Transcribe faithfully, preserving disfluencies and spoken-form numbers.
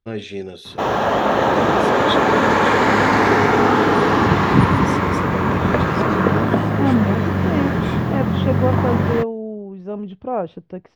Imagina só. Ah, meu Deus. É, tu chegou a fazer o exame de próstata, que